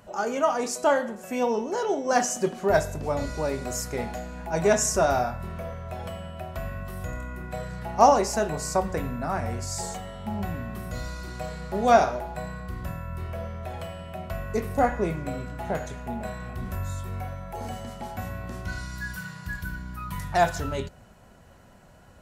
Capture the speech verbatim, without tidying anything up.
Uh, you know, I start to feel a little less depressed when playing this game. I guess, uh... all I said was something nice. Hmm. Well... It practically means practically no pennies. After making